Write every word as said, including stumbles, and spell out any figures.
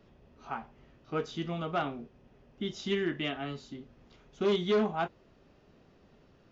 海和其中的万物，第七日便安息。所以耶和华